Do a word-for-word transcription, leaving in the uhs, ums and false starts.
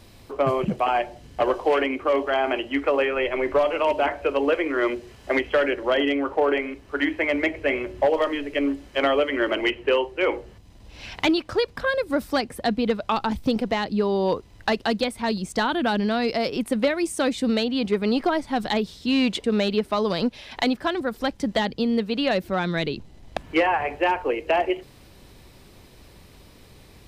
phone to buy a recording program and a ukulele, and we brought it all back to the living room, and we started writing, recording, producing, and mixing all of our music in, in our living room, and we still do. And your clip kind of reflects a bit of, I think, about your, I, I guess, how you started. I don't know. Uh, it's a very social media driven. You guys have a huge social media following, and you've kind of reflected that in the video for I'm Ready. Yeah, exactly. That is